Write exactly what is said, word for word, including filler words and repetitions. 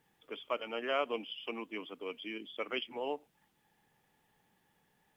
que es fan allà doncs, són útils a tots i serveix molt